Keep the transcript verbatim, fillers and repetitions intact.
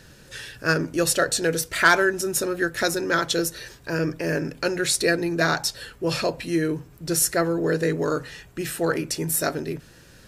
Um, you'll start to notice patterns in some of your cousin matches, um, and understanding that will help you discover where they were before eighteen seventy.